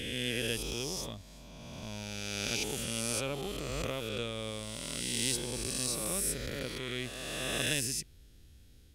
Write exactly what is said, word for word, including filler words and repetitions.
Правда, есть организации, которые одна из этих